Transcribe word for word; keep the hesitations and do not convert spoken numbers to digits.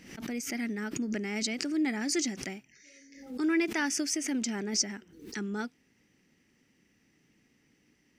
यहाँ पर इस तरह नाक मुँह बनाया जाए तो वो नाराज़ हो जाता है। उन्होंने तासुब से समझाना चाहा, अम्मा